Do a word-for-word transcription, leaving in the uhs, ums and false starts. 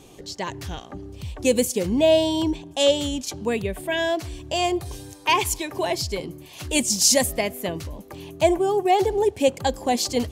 dot com. Give us your name, age, where you're from, and ask your question. It's just that simple. And we'll randomly pick a question